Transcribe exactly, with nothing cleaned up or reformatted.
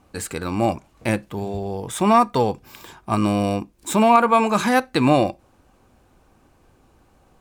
ですけれども、えっと、その後あのそのアルバムが流行っても